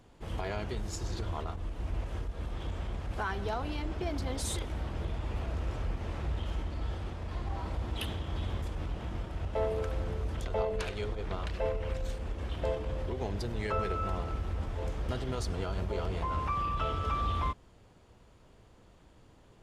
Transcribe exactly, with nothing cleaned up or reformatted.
把谣言变成事实就好了。把谣言变成事。小桃，我们来约会吧。如果我们真的约会的话，那就没有什么谣言不谣言了。